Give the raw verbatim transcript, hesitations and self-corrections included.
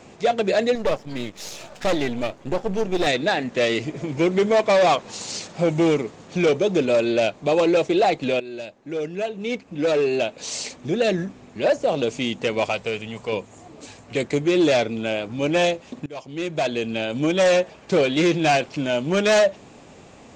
jànq bi andil ndox mi xalil ma ndox buur bi laay naan tey buur bi moo ko wax buur loo bëgg lool la baba loo fi laaj lool la loo lal nit lool la lu la loo soxla fii te waxatuñu ko dëkk bi leer na mu ne ndox mi ball na mu ne tool yi naat na mu ne